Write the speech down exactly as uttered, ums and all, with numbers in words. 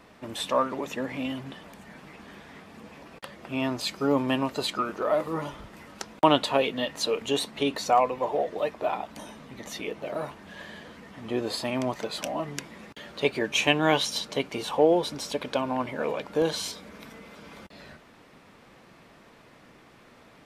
And start it with your hand. And screw them in with a screwdriver. You want to tighten it so it just peeks out of the hole like that. You can see it there. And do the same with this one. Take your chin rest, take these holes and stick it down on here like this.